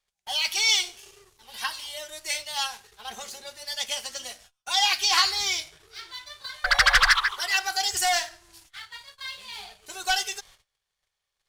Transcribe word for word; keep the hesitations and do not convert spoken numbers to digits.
আকি আমার হালি এর দেই না আমার হসুর দেই না দেখে আছে গলে ওই আকি হালি আপা তো পারে আরে আপা করে গেছে আপা তো পারে তুমি করে কি